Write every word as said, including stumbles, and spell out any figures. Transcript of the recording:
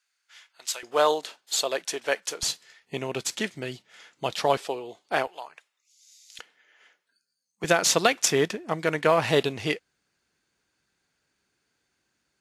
and say weld selected vectors in order to give me my trifoil outline. With that selected, I'm going to go ahead and hit